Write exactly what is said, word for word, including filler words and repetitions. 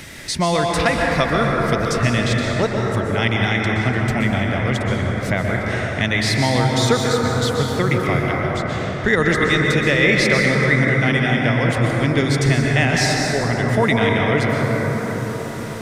Smaller type cover for the ten inch tablet for ninety-nine dollars to one hundred twenty-nine dollars depending on the fabric, and a smaller Surface Mouse for thirty-five dollars. Pre-orders begin today, starting at three hundred ninety-nine dollars with Windows ten S, four hundred forty-nine dollars.